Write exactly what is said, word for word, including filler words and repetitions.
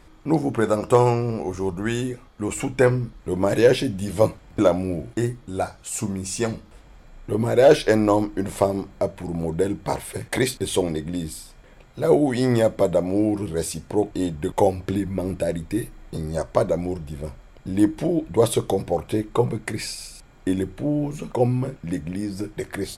Nous vous présentons aujourd'hui le sous-thème « Le mariage divin, l'amour et la soumission ». Le mariage, un homme, une femme a pour modèle parfait Christ et son Église. Là où il n'y a pas d'amour réciproque et de complémentarité, il n'y a pas d'amour divin. L'époux doit se comporter comme Christ et l'épouse comme l'Église de Christ.